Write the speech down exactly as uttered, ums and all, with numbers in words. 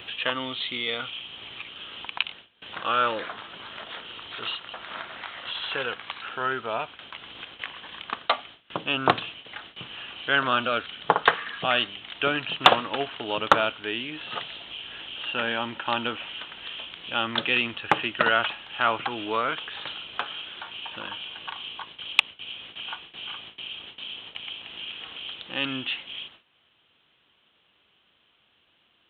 channels here. I'll just set a probe up, and bear in mind I've, I don't know an awful lot about these, so I'm kind of um, getting to figure out how it all works. So, and